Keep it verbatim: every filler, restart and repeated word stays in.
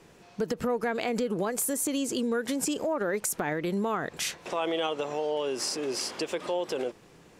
But the program ended once the city's emergency order expired in March. Climbing out of the hole is, is difficult, and